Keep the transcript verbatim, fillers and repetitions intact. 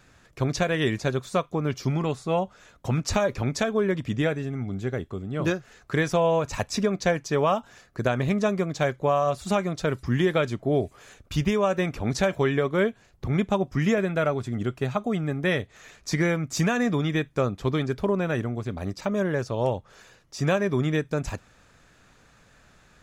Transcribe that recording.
경찰에게 일차적 수사권을 줌으로써 검찰 경찰 권력이 비대화되는 문제가 있거든요. 네. 그래서 자치경찰제와 그다음에 행정경찰과 수사경찰을 분리해가지고 비대화된 경찰 권력을 독립하고 분리해야 된다라고 지금 이렇게 하고 있는데 지금 지난해 논의됐던 저도 이제 토론회나 이런 곳에 많이 참여를 해서 지난해 논의됐던 자